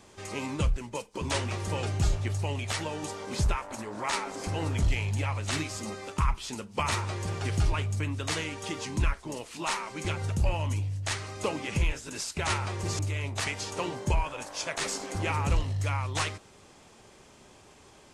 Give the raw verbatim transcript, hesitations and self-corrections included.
Ain't nothing but baloney foes. Your phony flows, we stopping your rise. We own the game, y'all is leasing with the option to buy. Your flight been delayed, kid, you not gonna fly. We got the army, throw your hands to the sky. This gang, bitch, don't bother to check us. Y'all don't got like